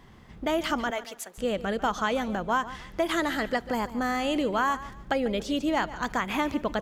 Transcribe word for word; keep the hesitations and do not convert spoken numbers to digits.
ได้ทำอะไรผิดสังเกตมาหรือเปล่าคะอย่างแบบว่าได้ทานอาหารแปลกๆไหมหรือว่าไปอยู่ในที่ที่แบบอากาศแห้งผิดปก